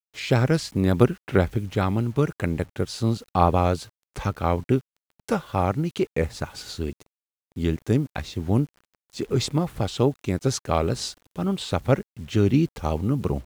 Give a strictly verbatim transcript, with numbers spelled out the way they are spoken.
شہرس نیبر ٹریفک جامن بٔر کنڈکٹر سٕنز آواز تھکاوٹہٕ تہٕ ہارنہٕ کہِ احساسہٕ سۭتۍ ییٚلہ تٔمۍ اسہ ووٚن ز أسۍ ما پھسو کینژس کالس پنن سفر جٲری تھاونہٕ برٛۄنٛہہ۔